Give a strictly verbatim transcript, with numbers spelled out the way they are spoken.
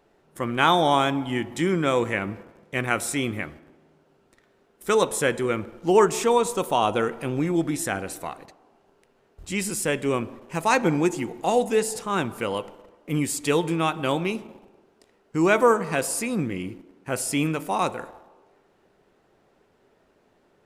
From now on you do know him and have seen him." Philip said to him, "Lord, show us the Father, and we will be satisfied." Jesus said to him, "Have I been with you all this time, Philip, and you still do not know me? Whoever has seen me has seen the Father.